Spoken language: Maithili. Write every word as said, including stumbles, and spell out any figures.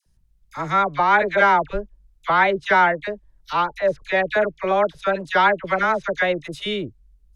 अहाँ बार ग्राफ, पाई चार्ट आ स्कैटर प्लॉट सन चार्ट बना सकैत छी।